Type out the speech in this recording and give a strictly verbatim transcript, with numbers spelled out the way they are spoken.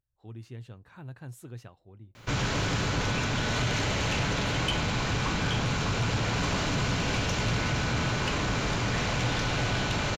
狐狸先生看了看四个小狐狸，